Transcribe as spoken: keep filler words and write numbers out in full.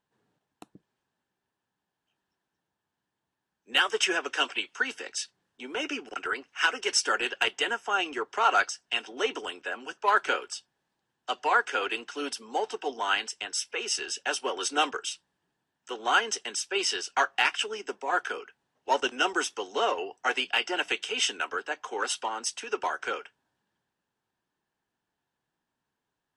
Now that you have a company prefix, you may be wondering how to get started identifying your products and labeling them with barcodes. A barcode includes multiple lines and spaces as well as numbers. The lines and spaces are actually the barcode, while the numbers below are the identification number that corresponds to the barcode.